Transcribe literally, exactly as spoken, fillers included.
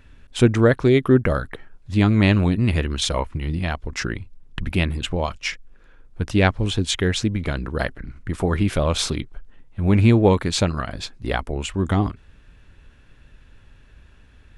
So directly it grew dark, the young man went and hid himself near the apple tree to begin his watch. But the apples had scarcely begun to ripen before he fell asleep, and when he awoke at sunrise, the apples were gone.